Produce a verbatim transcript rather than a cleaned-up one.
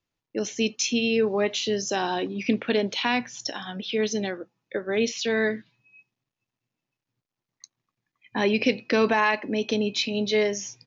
You'll see T, which is uh, you can put in text. Um, here's an er eraser. Uh, you could go back, make any changes